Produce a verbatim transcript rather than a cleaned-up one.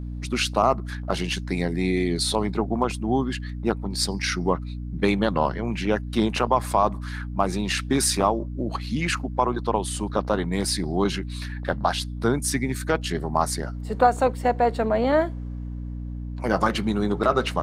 do estado, a gente tem ali sol entre algumas nuvens e a condição de chuva bem menor. É um dia quente e abafado, mas em especial o risco para o litoral sul catarinense hoje é bastante significativo, Márcia. Situação que se repete amanhã? Olha, vai diminuindo gradativamente.